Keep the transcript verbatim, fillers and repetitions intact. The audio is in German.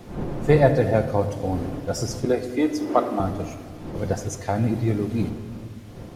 Verehrter Herr Cautron, das ist vielleicht viel zu pragmatisch, aber das ist keine Ideologie.